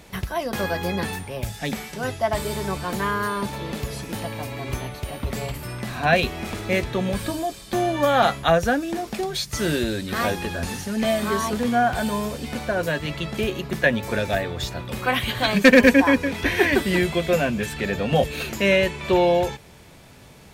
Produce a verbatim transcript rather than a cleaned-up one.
高い音が出なくて、はい、どうやったら出るのかなっていうのを知りたかったのがきっかけです。はい、えっともともとはあざみの教室に通ってたんですよね。はい、でそれがあの生田ができて生田にくら替えをしたとくら替えしましたいうことなんですけれども、えっと